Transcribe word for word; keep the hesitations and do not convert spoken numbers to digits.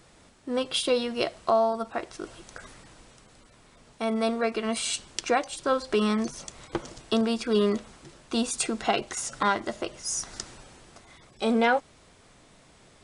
Make sure you get all the parts of the pink. And then we're going to stretch those bands in between these two pegs on the face. And now